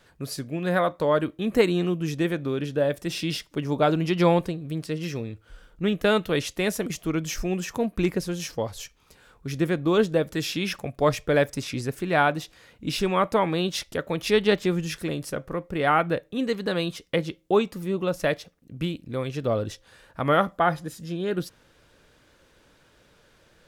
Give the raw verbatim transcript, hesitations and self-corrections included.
no segundo relatório interino dos devedores da F T X, que foi divulgado no dia de ontem, vinte e seis de junho. No entanto, a extensa mistura dos fundos complica seus esforços. Os devedores da F T X, compostos pela F T X afiliadas, estimam atualmente que a quantia de ativos dos clientes apropriada indevidamente é de oito vírgula sete bilhões de dólares. A maior parte desse dinheiro